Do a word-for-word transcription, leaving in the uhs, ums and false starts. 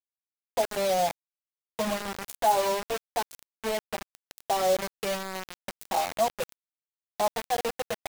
como, como en un estado de estado en el que, ¿no? Pues, va a pasar eso que